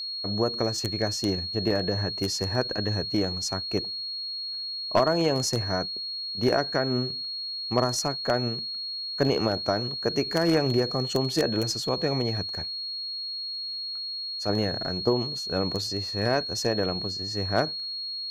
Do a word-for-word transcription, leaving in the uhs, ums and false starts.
buat klasifikasi ya. Jadi ada hati sehat, ada hati yang sakit. Orang yang sehat, dia akan merasakan kenikmatan ketika yang dia konsumsi adalah sesuatu yang menyehatkan. Misalnya, antum dalam posisi sehat, saya dalam posisi sehat,